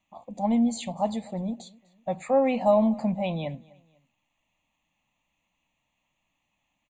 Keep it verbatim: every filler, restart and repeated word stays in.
dans l'émission radiophonique A Prairie Home Companion.